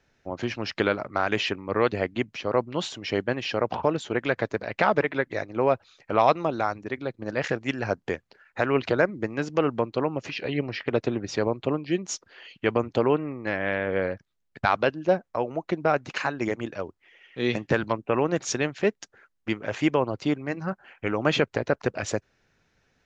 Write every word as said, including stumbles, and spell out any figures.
ومفيش مشكله، لا معلش المره دي هتجيب شراب نص، مش هيبان الشراب خالص، ورجلك هتبقى كعب رجلك، يعني اللي هو العظمه اللي عند رجلك من الاخر دي اللي هتبان. حلو الكلام. بالنسبه للبنطلون مفيش اي مشكله، تلبس يا بنطلون جينز يا بنطلون آه، بتاع بدله، او ممكن بقى اديك حل جميل قوي. ايه. انت البنطلون السليم فيت بيبقى فيه بناطيل منها، القماشه بتاعتها بتبقى